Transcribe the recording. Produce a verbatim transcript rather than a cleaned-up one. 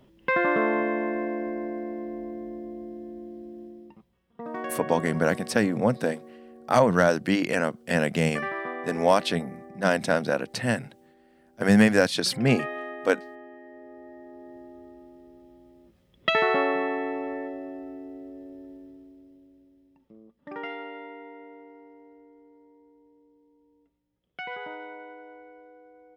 Football game, but I can tell you one thing. I would rather be in a in a game than watching nine times out of ten. I mean, maybe that's just me, but